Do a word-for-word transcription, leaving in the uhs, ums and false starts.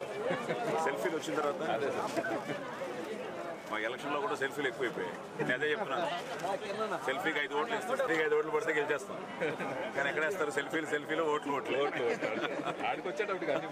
సెల్ఫీలు వచ్చిన తర్వాత అదే మా ఎలక్షన్లో కూడా సెల్ఫీలు ఎక్కువైపోయాయి. నేను అదే చెప్తున్నాను, సెల్ఫీకి ఐదు ఓట్లు సెల్ఫీకి ఐదు ఓట్లు పడితే గెలిచేస్తాం, కానీ ఎక్కడేస్తారు సెల్ఫీలు సెల్ఫీలు ఓట్లు ఓట్లు ఓట్లు ఆడికి వచ్చేటప్పుడు